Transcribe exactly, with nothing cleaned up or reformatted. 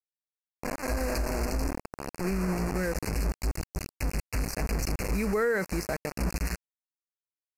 We were a few seconds. You were a few seconds.